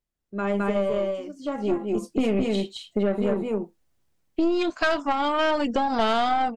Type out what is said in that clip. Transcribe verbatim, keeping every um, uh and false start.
Mas, Mas é, é, você já viu? Spirit, Spirit. Você já viu? Já viu? Sim, o cavalo indomável.